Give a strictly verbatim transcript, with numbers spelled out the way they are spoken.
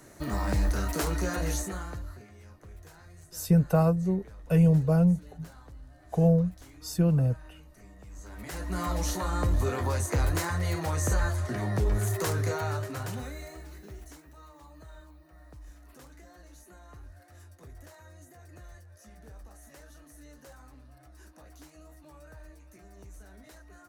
Sentado em um banco com seu neto.